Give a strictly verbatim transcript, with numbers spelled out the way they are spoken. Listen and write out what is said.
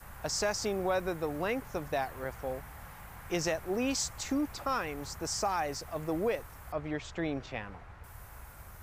assessing whether the length of that riffle is at least two times the size of the width of your stream channel.